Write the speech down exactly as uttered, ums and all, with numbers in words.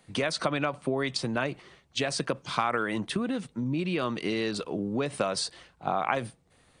Guest coming up for you tonight, Jessica Potter, intuitive medium, is with us. Uh, I've